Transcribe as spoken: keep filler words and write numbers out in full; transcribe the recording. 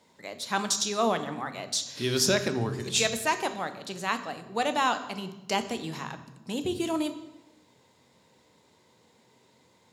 mortgage? How much do you owe on your mortgage? Do you have a second mortgage? Do you have a second mortgage? Exactly. What about any debt that you have? Maybe you don't even